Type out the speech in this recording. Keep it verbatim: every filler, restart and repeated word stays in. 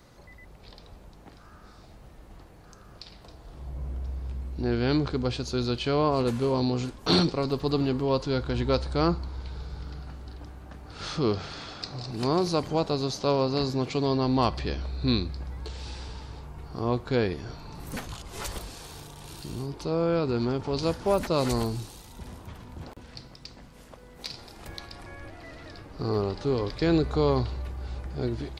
Nie wiem, chyba się coś zacięło, ale była może... prawdopodobnie była tu jakaś gadka. Fuh. No, zapłata została zaznaczona na mapie. Hmm. Okej. Okay. No to jademy po zapłata, no. Dobra, tu okienko. Jak wi